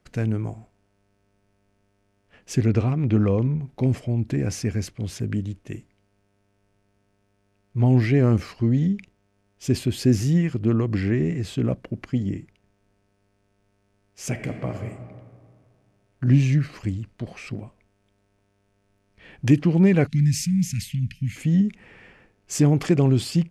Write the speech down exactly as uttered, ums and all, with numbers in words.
pleinement. C'est le drame de l'homme confronté à ses responsabilités. Manger un fruit, c'est se saisir de l'objet et se l'approprier. S'accaparer, l'usufruit pour soi. Détourner la connaissance à son profit, c'est entrer dans le cycle